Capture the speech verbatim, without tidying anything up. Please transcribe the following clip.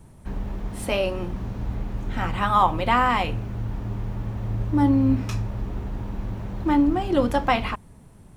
เซ็งหาทางออกไม่ได้มันมันไม่รู้จะไปทาง